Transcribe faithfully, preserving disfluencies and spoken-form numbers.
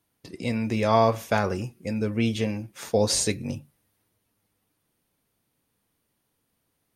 in the Arve Valley in the region Faucigny.